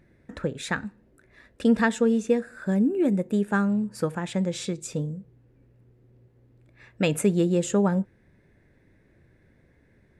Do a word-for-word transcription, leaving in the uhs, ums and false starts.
腿上，听他说一些很远的地方所发生的事情。每次爷爷说完